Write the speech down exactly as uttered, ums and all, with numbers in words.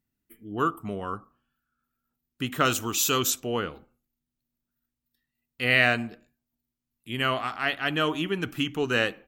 work more because we're so spoiled. And, you know, I, I know even the people that